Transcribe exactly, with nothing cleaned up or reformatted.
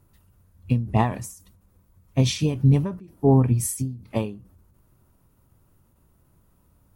embarrassed, as she had never before received a